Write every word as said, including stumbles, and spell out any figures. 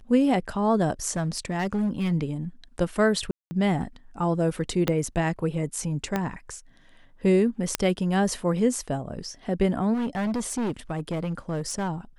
We had called up some straggling Indian, the first we met, although for two days back we had seen tracks, who, mistaking us for his fellows, had been only undeceived by getting close up.